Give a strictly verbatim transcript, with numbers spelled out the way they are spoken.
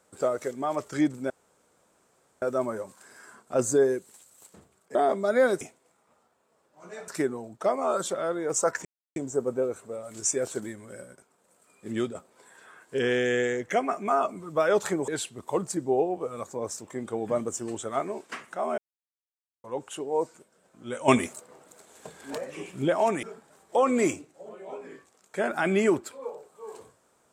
כן, מה מטריד בני האדם היום? אז מעניין אותי. כאילו, כמה שהיה לי, עסקתי עם זה בדרך, בנסיעה שלי עם, עם יהודה. כמה, מה בעיות חינוך יש בכל ציבור, ואנחנו עסוקים כמובן בציבור שלנו, כמה לא קשורות לעוני. לעוני. עוני. כן, עניות.